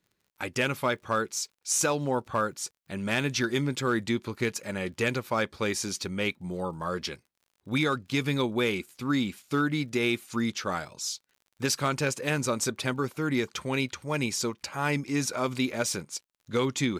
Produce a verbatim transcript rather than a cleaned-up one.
Identify parts, sell more parts, and manage your inventory duplicates and identify places to make more margin. We are giving away three thirty-day free trials. This contest ends on September thirtieth, twenty twenty, so time is of the essence. Go to